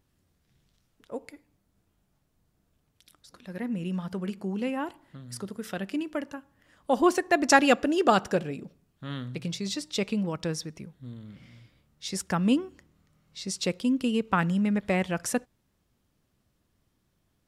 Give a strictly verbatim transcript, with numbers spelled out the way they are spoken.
Okay okay. उसको लग रहा है मेरी माँ तो बड़ी कूल है यार, इसको तो कोई फ़र्क ही नहीं पड़ता, और हो सकता है बेचारी अपनी बात कर रही हो, hmm. लेकिन she is just checking waters with you. She is coming, she is checking कि ये पानी में मैं पैर रख सकती